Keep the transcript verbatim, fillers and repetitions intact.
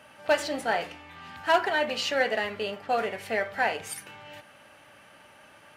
Questions like, how can I be sure that I'm being quoted a fair price?